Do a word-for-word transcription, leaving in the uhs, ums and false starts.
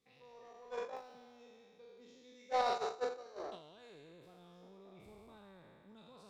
vicini di casa, aspetta qua. Volevo riformare una cosa